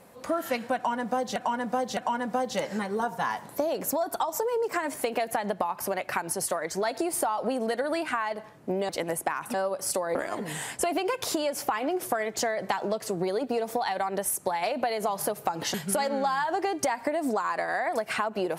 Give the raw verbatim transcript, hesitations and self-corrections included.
Perfect, but on a budget, on a budget, on a budget, and I love that. Thanks. Well, it's also made me kind of think outside the box when it comes to storage. Like you saw, we literally had no in this bathroom, no storage room. So I think a key is finding furniture that looks really beautiful out on display, but is also functional. Mm-hmm. So I love a good decorative ladder. Like, how beautiful.